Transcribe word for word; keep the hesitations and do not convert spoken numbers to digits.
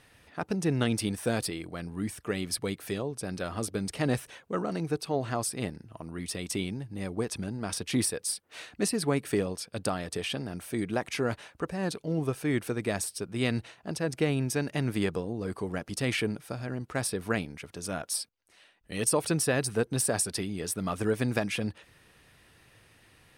happened in nineteen thirty when Ruth Graves Wakefield and her husband Kenneth were running the Toll House Inn on Route eighteen near Whitman, Massachusetts. Missus Wakefield, a dietitian and food lecturer, prepared all the food for the guests at the inn and had gained an enviable local reputation for her impressive range of desserts. It's often said that necessity is the mother of invention.